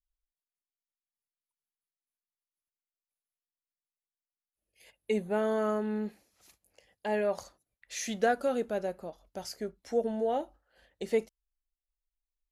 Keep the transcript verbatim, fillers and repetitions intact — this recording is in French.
Eh ben, alors, je suis d'accord et pas d'accord. Parce que pour moi, effectivement,